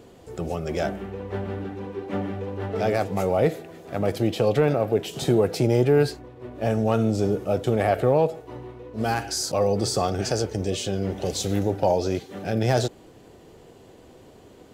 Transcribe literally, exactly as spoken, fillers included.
the one that got. I got my wife and my three children, of which two are teenagers, and one's a, a two and a half year old. Max, our oldest son, he has a condition called cerebral palsy, and he has